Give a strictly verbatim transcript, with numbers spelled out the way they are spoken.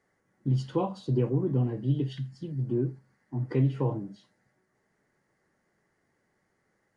L'histoire se déroule dans la ville fictive de en Californie.